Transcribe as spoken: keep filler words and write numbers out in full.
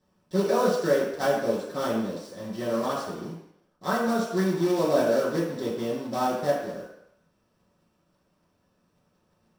To illustrate Tycho's kindness and generosity, I must read you a letter written to him by Kepler.